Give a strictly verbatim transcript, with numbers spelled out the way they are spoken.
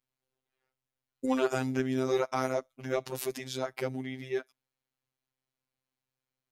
Una endevinadora àrab li va profetitzar que moriria.